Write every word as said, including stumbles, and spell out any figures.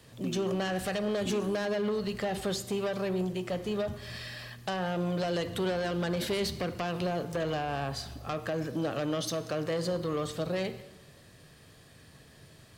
Jornada, farem una jornada lúdica, festiva, reivindicativa, amb la lectura del manifest per part de la nostra alcaldessa Dolors Ferrer.